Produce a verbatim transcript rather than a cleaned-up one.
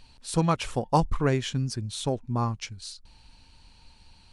So much for operations in salt marshes.